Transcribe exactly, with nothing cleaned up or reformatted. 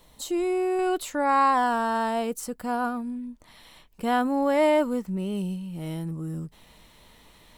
to try to come. Come away with me and we'll